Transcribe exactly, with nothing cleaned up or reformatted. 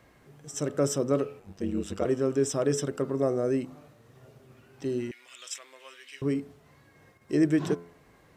Circle ਸਦਰ ਤੇ youth Akali Dal ਦੇ ਸਾਰੇ ਸਰਕਲ ਪ੍ਰਧਾਨਾਂ ਦੀ ਤੇ ਮੁਹੱਲਾ ਇਸਲਾਮਾਬਾਦ ਵਿਖੇ ਹੋਈ। ਇਹਦੇ ਵਿੱਚ